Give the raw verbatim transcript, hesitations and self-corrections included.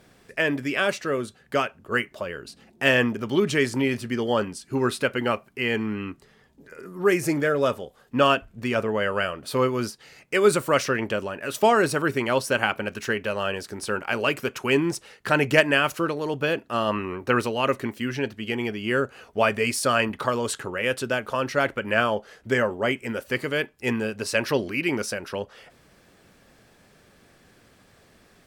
And the Astros got great players. And the Blue Jays needed to be the ones who were stepping up in raising their level, not the other way around. So it was it was a frustrating deadline. As far as everything else that happened at the trade deadline is concerned, I like the Twins kind of getting after it a little bit. Um, there was a lot of confusion at the beginning of the year why they signed Carlos Correa to that contract, but now they are right in the thick of it, in the, the Central, leading the Central.